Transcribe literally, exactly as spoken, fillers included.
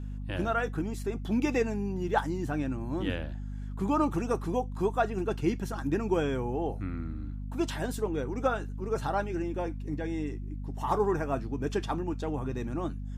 예. 그 나라의 금융 시스템이 붕괴되는 일이 아닌 이상에는 예. 그거는 그러니까 그거 그것까지 그러니까 개입해서는 안 되는 거예요. 음. 그게 자연스러운 거예요. 우리가 우리가 사람이 그러니까 굉장히 그 과로를 해가지고 며칠 잠을 못 자고 하게 되면은